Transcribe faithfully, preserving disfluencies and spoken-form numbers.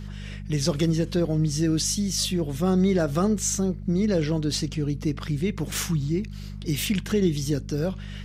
Les organisateurs ont misé aussi sur vingt mille à vingt-cinq mille agents de sécurité privés pour fouiller et filtrer les visiteurs.